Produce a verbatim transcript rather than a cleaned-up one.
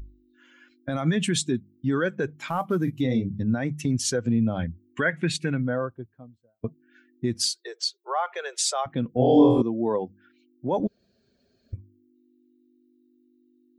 And I'm interested, you're at the top of the game in nineteen seventy-nine. Breakfast in America comes out. It's it's rocking and socking all over the world. What